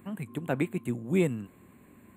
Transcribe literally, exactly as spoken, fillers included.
thì chúng ta biết cái chữ win